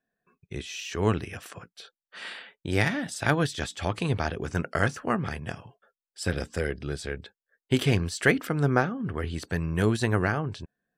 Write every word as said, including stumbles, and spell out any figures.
is surely afoot." "Yes, I was just talking about it with an earthworm I know," said a third lizard. "He came straight from the mound where he's been nosing around